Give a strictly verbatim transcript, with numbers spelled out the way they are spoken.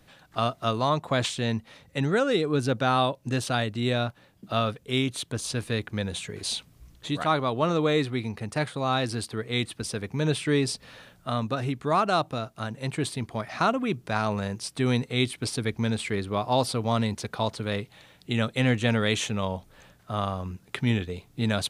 a, a long question. And really, it was about this idea of age-specific ministries. She right. talked about one of the ways we can contextualize is through age-specific ministries. Um, but he brought up a, an interesting point. How do we balance doing age-specific ministries while also wanting to cultivate, you know, intergenerational um, community, you know,